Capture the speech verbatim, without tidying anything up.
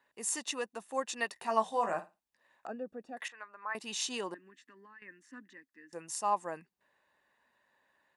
is situate the fortunate Kalahora, under protection of the mighty shield in which the lion subject is and sovereign.